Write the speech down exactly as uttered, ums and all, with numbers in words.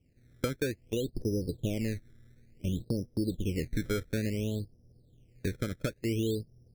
Don't stay close to the camera, and you can't see it because there's people standing around. It's gonna cut through here,